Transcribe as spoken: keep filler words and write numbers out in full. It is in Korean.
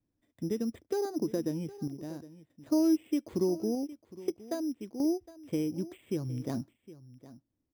근데 좀 특별한 고사장이 있습니다. 서울시 구로구 십삼 지구 제육 시 염장.